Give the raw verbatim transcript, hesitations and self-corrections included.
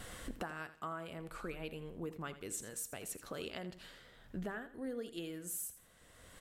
that I am creating with my business, basically. And that really is